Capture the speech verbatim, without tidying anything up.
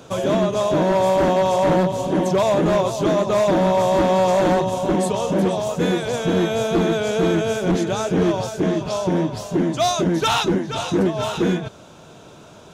یارا جانا شادا سلطانش دریا جان جان